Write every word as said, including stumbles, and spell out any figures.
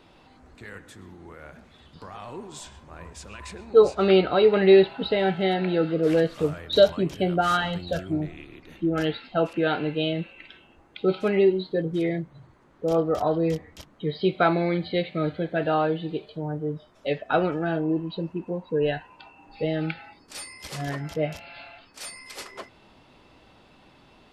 Care to uh, browse my selection? So, I mean, all you want to do is per se on him. You'll get a list of I stuff you can buy, stuff you, you want to help you out in the game. So, what you want to do is go to here, go over all the your C five more wing sticks for only twenty-five dollars. You get two hundred. If I went around and looted some people, so yeah, bam, and yeah.